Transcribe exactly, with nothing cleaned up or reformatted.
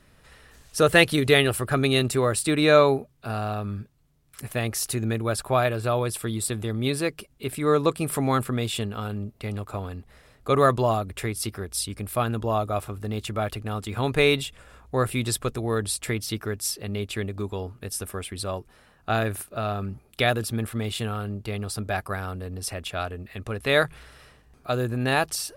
So thank you, Daniel, for coming into our studio. Um, thanks to the Midwest Quiet, as always, for use of their music. If you are looking for more information on Daniel Cohen, go to our blog, Trade Secrets. You can find the blog off of the Nature Biotechnology homepage, or if you just put the words Trade Secrets and Nature into Google, it's the first result. I've um, gathered some information on Daniel, some background and his headshot, and, and put it there. Other than that,